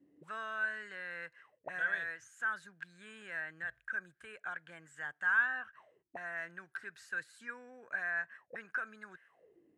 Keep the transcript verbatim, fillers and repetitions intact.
vol, euh, ben euh, oui. sans oublier euh, notre comité organisateur, euh, nos clubs sociaux, euh, une communauté.